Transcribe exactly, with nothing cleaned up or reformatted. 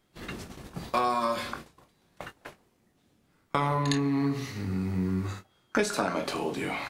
Uh... Um... Hmm. This time I told you.